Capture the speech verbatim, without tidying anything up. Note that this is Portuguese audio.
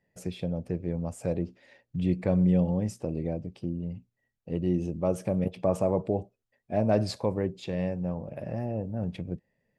assistindo na T V uma série de caminhões, tá ligado? Que eles basicamente passavam por. É na Discovery Channel. É, não, tipo.